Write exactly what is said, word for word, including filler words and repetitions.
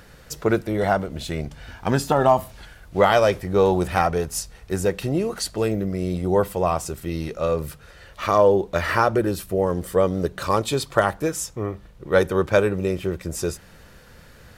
Let's put it through your habit machine. I'm gonna start off where I like to go with habits, is that can you explain to me your philosophy of how a habit is formed from the conscious practice, mm. right, the repetitive nature of consistency,